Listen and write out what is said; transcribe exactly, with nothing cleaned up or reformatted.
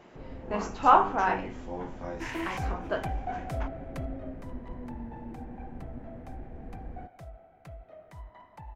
There's twelve, right? Three, four, five, six, I counted. Nine.